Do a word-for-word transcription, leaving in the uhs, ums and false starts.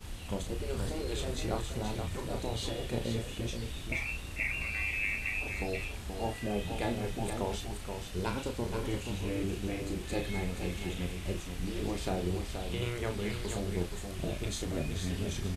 Kost heb je nog geen recensie achtergelaten, doe dat dan zeker eventjes. Volg of nee, bekijk mijn podcast. Laat het ook even weten. Tag mij nog eventjes met het nieuwe jongens in jouw bericht bijvoorbeeld op Instagram.